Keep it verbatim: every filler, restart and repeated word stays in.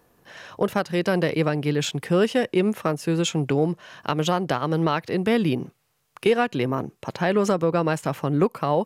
und Vertretern der evangelischen Kirche im französischen Dom am Gendarmenmarkt in Berlin. Gerald Lehmann, parteiloser Bürgermeister von Luckau,